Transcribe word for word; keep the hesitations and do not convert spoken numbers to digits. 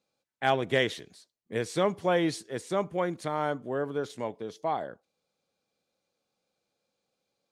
allegations. At some place, at some point in time, wherever there's smoke, there's fire.